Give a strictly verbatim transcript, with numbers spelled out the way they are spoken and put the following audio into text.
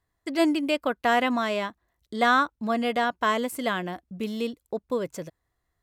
പ്രസിഡന്റിന്റെ കൊട്ടാരമായ ലാ മൊനെഡ പാലസിലാണ് ബില്ലിൽ ഒപ്പുവച്ചത്.